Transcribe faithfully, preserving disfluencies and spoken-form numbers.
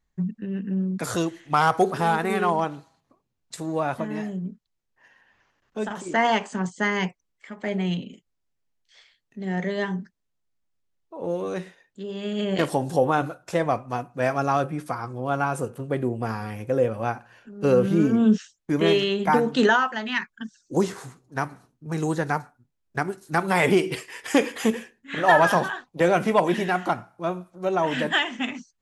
อืมอืมอืมก็คือมาปุ๊บดีฮาแน่ดีนอนชัวร์คใช่นเนี้ยโอเคสอดแทรกสอดแทรกเข้าไปในเนื้อเรื่องโอ้ยเย่เนี่ยผมผมอะแค่แบบมาแวะมาเล่าให้พี่ฟังเพราะว่าล่าสุดเพิ่งไปดูมาไงก็เลยแบบว่าอืเออพี่มดีคือแม่งการดูกี่รอบแล้วเนี่ย อุ้ยนับไม่รู้จะนับนับนับไงอะพี่มันออกมาสองเดี๋ยวก่อนพี่บอกวิธีนับก่อนว่าว่าเราจะ